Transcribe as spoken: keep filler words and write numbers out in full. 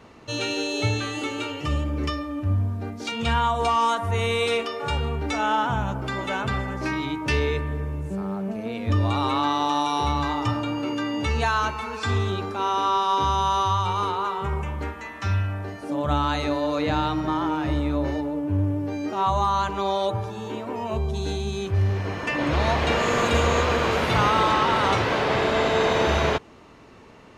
幸せはるかこだまして酒はやつしか空よ山よ川の清きこのふるさと